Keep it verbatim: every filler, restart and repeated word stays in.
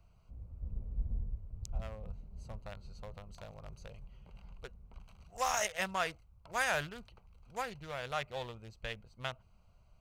I know sometimes it's hard to understand what I'm saying. But why am I... Why I look... Why do I like all of these babies? Man,